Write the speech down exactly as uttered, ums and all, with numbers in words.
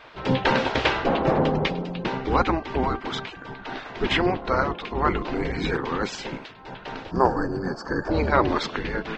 В этом выпуске. Почему тают валютные резервы России? Новая немецкая книга о Москве